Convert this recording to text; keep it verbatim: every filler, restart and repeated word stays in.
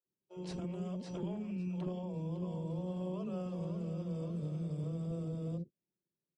تنعم دارد